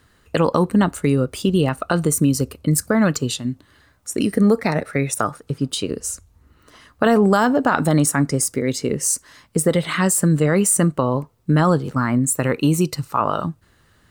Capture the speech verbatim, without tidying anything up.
It'll open up for you a P D F of this music in square notation so that you can look at it for yourself if you choose. What I love about Veni Sancte Spiritus is that it has some very simple melody lines that are easy to follow.